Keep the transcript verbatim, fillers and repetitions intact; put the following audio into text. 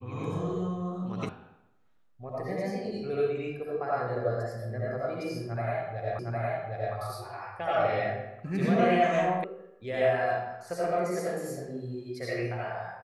gitu. Motif Motifnya sih lebih kepada balas dendam, tapi sebenarnya nggak sebenarnya nggak masuk akal ya. Cuma ya memang ya seperti seperti cerita